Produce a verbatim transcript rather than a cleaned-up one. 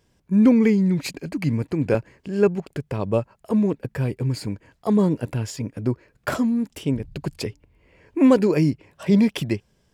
ꯅꯣꯡꯂꯩ-ꯅꯨꯡꯁꯤꯠ ꯑꯗꯨꯒꯤ ꯃꯇꯨꯡꯗ ꯂꯧꯕꯨꯛꯇ ꯇꯥꯕ ꯑꯃꯣꯠ-ꯑꯀꯥꯏ ꯑꯃꯁꯨꯡ ꯑꯃꯥꯡ-ꯑꯇꯥꯁꯤꯡ ꯑꯗꯨ ꯈꯝ ꯊꯦꯡꯅ ꯇꯨꯀꯠꯆꯩ꯫ ꯃꯗꯨ ꯑꯩ ꯍꯩꯅꯈꯤꯗꯦ꯫